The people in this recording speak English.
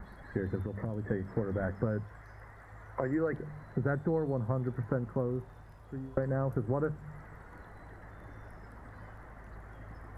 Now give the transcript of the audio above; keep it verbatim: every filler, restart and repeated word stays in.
here because they'll probably take a quarterback. But are you like, is that door one hundred percent closed for you right now? Because what if